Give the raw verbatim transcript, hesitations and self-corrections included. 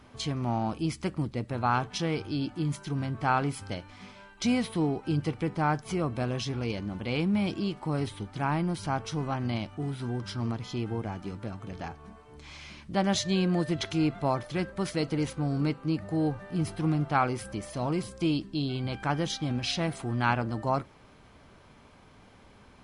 ćemo istaknute pevače i instrumentaliste, čije su interpretacije obeležile jedno vreme i koje su trajno sačuvane u zvučnom arhivu Radio Beograda. Današnji muzički portret posvetili smo umetniku, instrumentalisti, solisti i nekadašnjem šefu Narodnog orkestra